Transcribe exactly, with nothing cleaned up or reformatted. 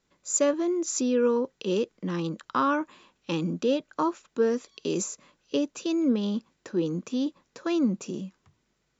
seven zero eight nine R and date of birth is eighteen May twenty twenty.